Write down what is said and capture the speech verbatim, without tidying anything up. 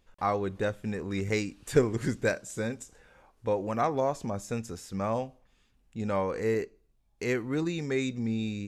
I would definitely hate to lose that sense. But when I lost my sense of smell, you know, it it really made me